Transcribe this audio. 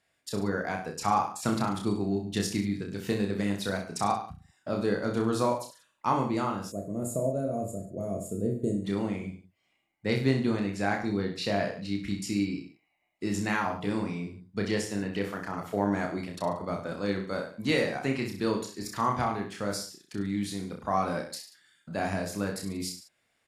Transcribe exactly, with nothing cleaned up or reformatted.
to where at the top, sometimes Google will just give you the definitive answer at the top of their of the results. I'm gonna be honest, like when I saw that, I was like, wow, so they've been doing they've been doing exactly what Chat G P T is now doing, but just in a different kind of format. We can talk about that later. But yeah, I think it's built, it's compounded trust through using the product that has led to me